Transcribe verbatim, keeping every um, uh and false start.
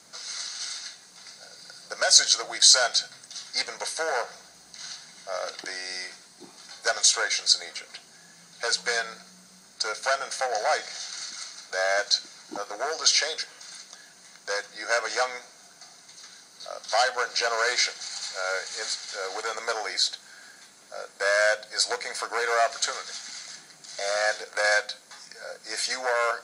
The message that we've sent even before uh, the demonstrations in Egypt has been to friend and foe alike that uh, the world is changing, that you have a young, uh, vibrant generation uh, in, uh, within the Middle East uh, that is looking for greater opportunity, and that uh, if you are